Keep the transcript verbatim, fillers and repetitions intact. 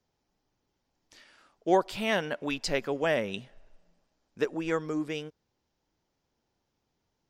Or can we take away that we are moving